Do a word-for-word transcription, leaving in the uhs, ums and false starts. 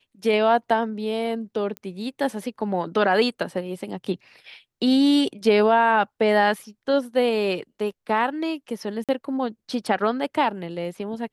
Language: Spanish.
Lleva también tortillitas, así como doraditas, se dicen aquí. Y lleva pedacitos de, de carne que suele ser como chicharrón de carne, le decimos